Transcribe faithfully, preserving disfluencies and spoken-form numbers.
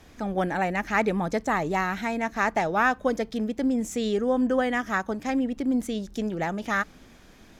กังวลอะไรนะคะเดี๋ยวหมอจะจ่ายยาให้นะคะแต่ว่าควรจะกินวิตามินซีร่วมด้วยนะคะคนไข้มีวิตามินซีกินอยู่แล้วไหมคะ